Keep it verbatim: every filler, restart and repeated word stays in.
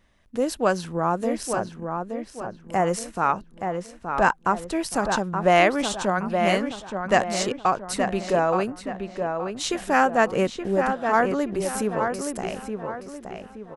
This was rather this was rather Alice thought, Alice thought, but after such a very strong hint that she ought to be going, she felt that it would hardly be civil to stay.